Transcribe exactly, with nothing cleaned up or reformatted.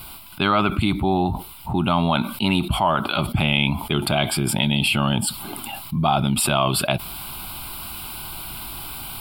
There are other people who don't want any part of paying their taxes and insurance by themselves at